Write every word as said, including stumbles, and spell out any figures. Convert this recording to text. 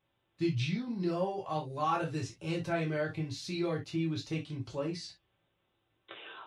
Did you know a lot of this anti-American C R T was taking place?